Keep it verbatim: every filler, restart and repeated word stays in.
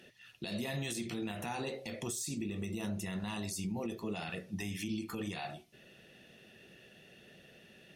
La diagnosi prenatale è possibile mediante analisi molecolare dei villi coriali.